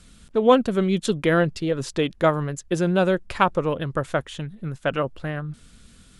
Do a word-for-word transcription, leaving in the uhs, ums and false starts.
The want of a mutual guarantee of the state governments is another capital imperfection in the federal plan.